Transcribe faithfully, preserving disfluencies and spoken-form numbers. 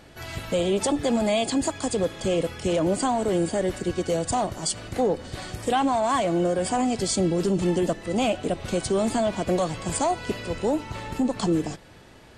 네, 일정 때문에 참석하지 못해 이렇게 영상으로 인사를 드리게 되어서 아쉽고 드라마와 영로를 사랑해주신 모든 분들 덕분에 이렇게 좋은 상을 받은 것 같아서 기쁘고 행복합니다.